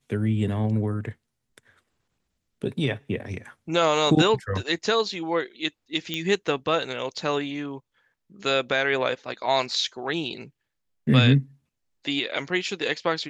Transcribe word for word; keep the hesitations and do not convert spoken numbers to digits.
three and onward. But yeah, yeah, yeah. No, no, cool they'll control. It tells you where it, if you hit the button, it'll tell you the battery life like on screen. But mm-hmm. the I'm pretty sure the Xbox